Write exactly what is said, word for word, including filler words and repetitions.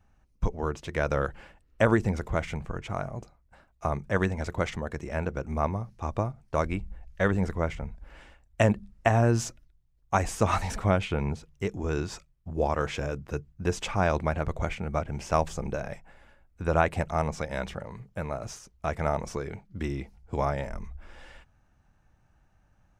put words together. Everything's a question for a child. Um, everything has a question mark at the end of it. Mama, papa, doggy, everything's a question. And as I saw these questions, it was watershed that this child might have a question about himself someday that I can't honestly answer him unless I can honestly be who I am.